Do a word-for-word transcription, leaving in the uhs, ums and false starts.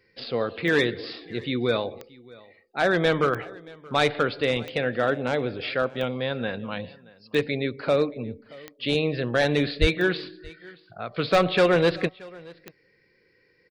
or periods, if you will. I remember my first day in kindergarten. I was a sharp young man then. My spiffy new coat and jeans and brand new sneakers. Uh, for some children, this can